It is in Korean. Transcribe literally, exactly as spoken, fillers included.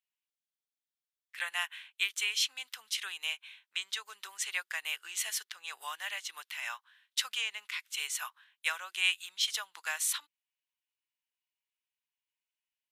그러나 일제의 식민 통치로 인해 민족운동 세력 간의 의사소통이 원활하지 못하여 초기에는 각지에서 여러 개의 임시정부가 선